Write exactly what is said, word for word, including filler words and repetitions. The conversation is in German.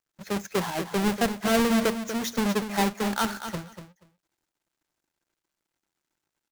auf das gehaltene Verteilen der Zuständigkeiten achten.